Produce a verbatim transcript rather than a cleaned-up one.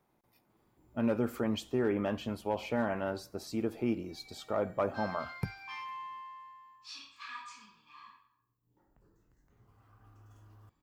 Another fringe theory mentions Walcheren as the seat of Hades, described by Homer.